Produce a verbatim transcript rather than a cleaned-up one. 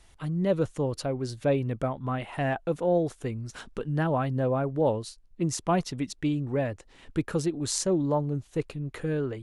I never thought I was vain about my hair of all things, but now I know I was, in spite of its being red, because it was so long and thick and curly.